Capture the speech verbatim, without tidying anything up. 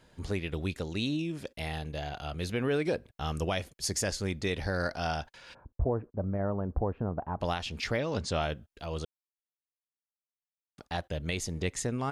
completed a week of leave, and uh, um, it's been really good. Um, the wife successfully did her uh, por- the Maryland portion of the Appalachian Trail, and so I I was at the Mason-Dixon line.